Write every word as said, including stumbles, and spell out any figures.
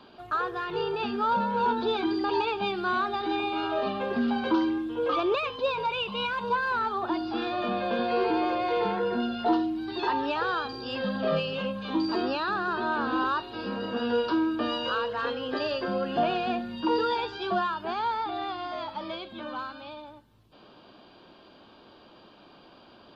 आजानी ने गो फिर मेरे मागले जन्ने के मरी ते आठाओ अच्छे अन्या की हुए अन्या की हुए आजानी ने गोले तुए शिवावे अले जुआ में